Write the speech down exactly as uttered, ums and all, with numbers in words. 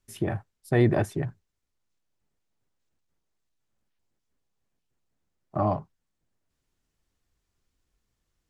آسيا، سيد آسيا. اه.